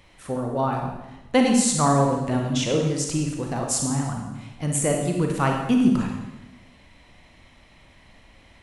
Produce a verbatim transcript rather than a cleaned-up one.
for a while. Then he snarled at them and showed his teeth without smiling, and said he would fight anybody